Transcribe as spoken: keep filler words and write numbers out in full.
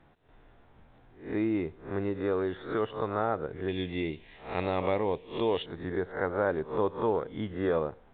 Ты мне делаешь все, что надо для людей, а наоборот, то, что тебе сказали, то-то и дело.